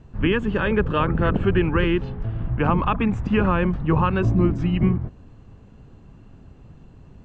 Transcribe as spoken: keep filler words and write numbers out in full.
Wer sich eingetragen hat für den Raid, wir haben Ab ins Tierheim Johannes null sieben.